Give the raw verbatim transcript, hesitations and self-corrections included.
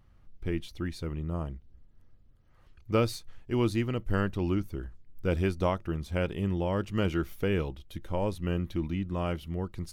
page three seventy-nine. Thus, it was even apparent to Luther that his doctrines had in large measure failed to cause men to lead lives more consistent